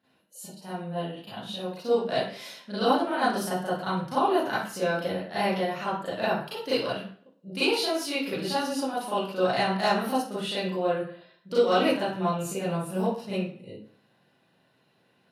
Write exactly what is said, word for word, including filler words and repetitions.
september, kanske oktober. Men då hade man ändå sett att antalet aktieägare hade ökat i år. Det känns ju kul. Det känns ju som att folk då, även fast börsen går dåligt, att man ser någon förhoppning